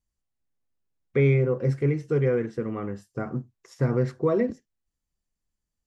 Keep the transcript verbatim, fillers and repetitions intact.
Pero es que la historia del ser humano está, ¿sabes cuál es?